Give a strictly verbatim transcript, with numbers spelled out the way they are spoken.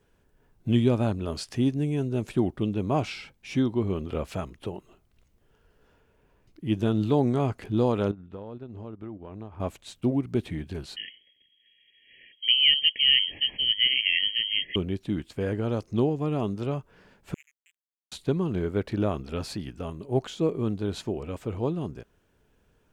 Nya Värmlandstidningen den fjortonde mars tjugohundrafemton. I den långa Klarälvdalen har broarna haft stor betydelse. Funnit utvägar att nå varandra för måste man över till andra sidan också under svåra förhållanden.